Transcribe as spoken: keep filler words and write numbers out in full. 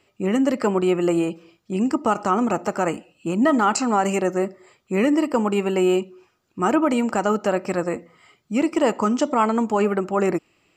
எழுந்திருக்க முடியவில்லையே. எங்கு பார்த்தாலும் இரத்தக்கரை. என்ன நாற்றம் மாறுகிறது. எழுந்திருக்க முடியவில்லையே. மறுபடியும் கதவு திறக்கிறது. இருக்கிற கொஞ்சம் பிராணனும் போய்விடும் போல இருக்கு.